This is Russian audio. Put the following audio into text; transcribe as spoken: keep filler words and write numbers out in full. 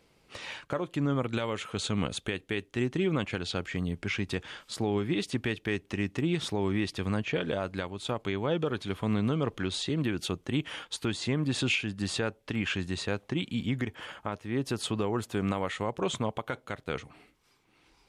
Короткий номер для ваших смс пять пять три три. В начале сообщения пишите слово «Вести», пять пять три три, слово «Вести» в начале, а для WhatsApp и Viber телефонный номер плюс семь девятьсот три сто семьдесят шестьдесят три шестьдесят три, и Игорь ответит с удовольствием на ваши вопросы. Ну а пока к кортежу.